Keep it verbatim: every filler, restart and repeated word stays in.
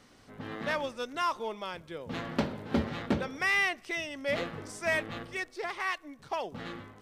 there was a knock on my door. The man came in and said, get your hat and coat.